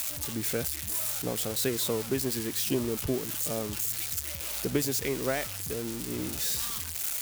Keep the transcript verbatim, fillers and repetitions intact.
to be fair. You know what I'm trying to say? So business is extremely important. Um, if the business ain't right, then the,